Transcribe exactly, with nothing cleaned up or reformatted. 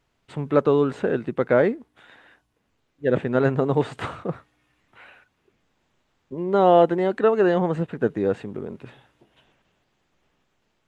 Es un plato dulce, el tipacay, y a las finales no nos gustó. No, tenía, creo que teníamos más expectativas simplemente.